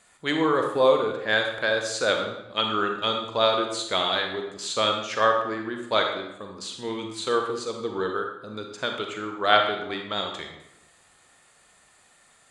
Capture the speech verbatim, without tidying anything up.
We were afloat at half past seven, under an unclouded sky, with the sun sharply reflected from the smooth surface of the river and the temperature rapidly mounting.